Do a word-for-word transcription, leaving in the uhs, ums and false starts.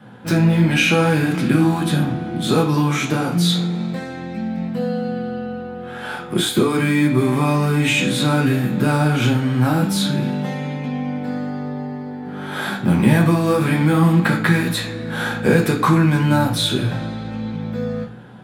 Это не мешает людям заблуждаться. В истории бывало исчезали даже нации, но не было времен, как эти, это кульминация.